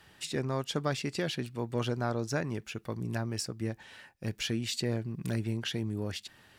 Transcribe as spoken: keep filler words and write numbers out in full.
No, trzeba się cieszyć, bo Boże Narodzenie, przypominamy sobie przyjście największej miłości